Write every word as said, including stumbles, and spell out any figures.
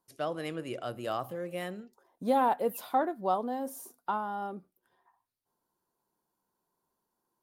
spell the name of the of the author again? Yeah, it's Heart of Wellness. Um